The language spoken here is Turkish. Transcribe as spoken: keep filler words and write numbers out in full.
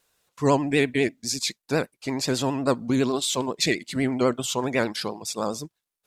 From diye bir dizi çıktı. İkinci sezonunda bu yılın sonu, şey iki bin yirmi dördün sonu gelmiş olması lazım.